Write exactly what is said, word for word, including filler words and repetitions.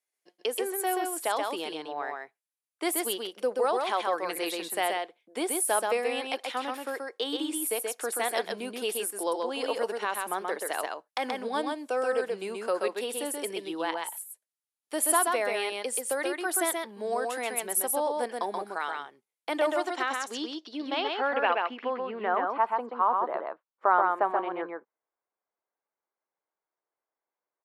isn't, isn't so, so stealthy, stealthy anymore. anymore. This, this week, week, the World, World Health Organization said this subvariant accounted for eighty-six percent of new cases globally over the past month or so, and one-third of new COVID cases in the U S The subvariant is thirty percent more transmissible than Omicron. And over the past week, you may have heard about people you know testing positive from someone in your